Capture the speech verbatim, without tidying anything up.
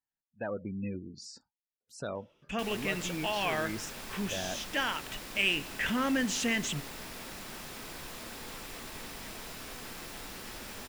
that would be news. So Republicans are who that. stopped a common sense